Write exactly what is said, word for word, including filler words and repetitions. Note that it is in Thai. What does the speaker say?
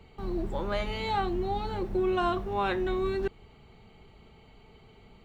กูก็ไม่ได้อยากโง่แต่กูรักมันนะ